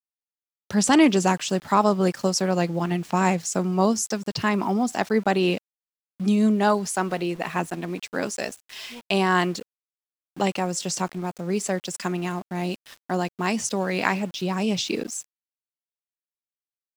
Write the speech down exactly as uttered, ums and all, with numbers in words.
percentage is actually probably closer to like one in five. So most of the time, almost everybody, you know, somebody that has endometriosis. Yeah. And like I was just talking about, the research is coming out, right? Or like my story, I had G I issues.